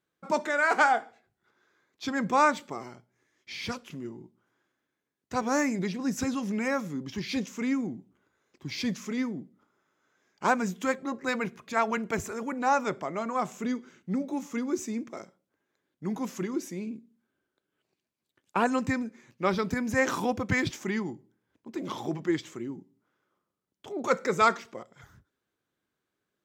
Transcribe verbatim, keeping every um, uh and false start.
Para o caralho! Deixa-me em paz, pá. Chato, meu. Está bem, em dois mil e seis houve neve, mas estou cheio de frio. Estou cheio de frio. Ah, mas tu é que não te lembras, porque já o ano passado... Não há nada, pá. Não, não há frio. Nunca houve frio assim, pá. Nunca houve frio assim. Ah, não temos... Nós não temos é roupa para este frio. Não tenho roupa para este frio. Estou com quatro casacos, pá.